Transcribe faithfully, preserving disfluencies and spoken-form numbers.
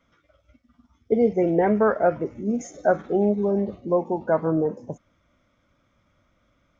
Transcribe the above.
It is a member of the East of England Local Government Assembly.